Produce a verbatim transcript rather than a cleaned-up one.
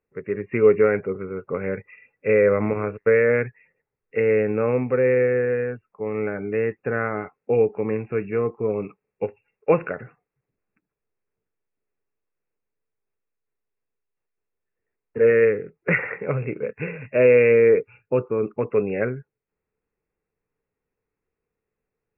Aquí sigo yo entonces a escoger. Eh, vamos a ver eh, nombres con la letra O. Comienzo yo con o Oscar. Eh, Oliver. Eh, Oton Otoniel.